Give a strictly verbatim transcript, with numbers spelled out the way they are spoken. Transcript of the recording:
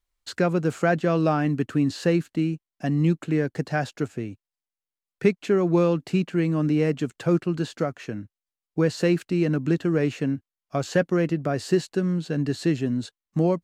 Discover the fragile line between safety and nuclear catastrophe. Picture a world teetering on the edge of total destruction, where safety and obliteration are separated by systems and decisions more